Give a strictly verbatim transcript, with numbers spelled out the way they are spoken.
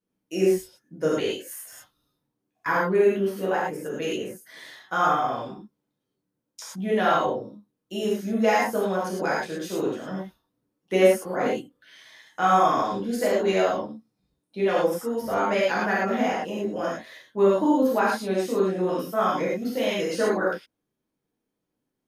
is the best. I really do feel like it's the best. Um, you know, if you got someone to watch your children, that's great. Um, you say, well, you know, when school start back, I'm not gonna have anyone. Well, who's watching your children during the summer? If you saying that your work